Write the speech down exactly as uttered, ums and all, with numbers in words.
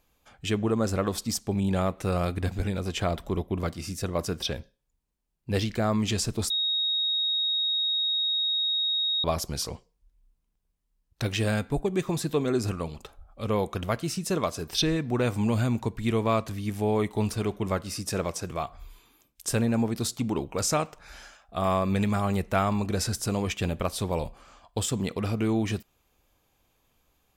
že budeme s radostí vzpomínat, kde byli na začátku roku dva tisíce dvacet tři. Neříkám, že se to stává smysl. Takže pokud bychom si to měli shrnout, rok dva tisíce dvacet tři bude v mnohem kopírovat vývoj konce roku dva tisíce dvacet dva. Ceny nemovitostí budou klesat, a minimálně tam, kde se s cenou ještě nepracovalo. Osobně odhaduju, že